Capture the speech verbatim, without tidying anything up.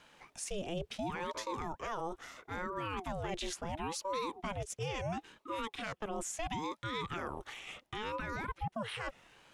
C A P I T O L, uh, where the legislators meet, but it's in the capital city, I O. And a lot of people have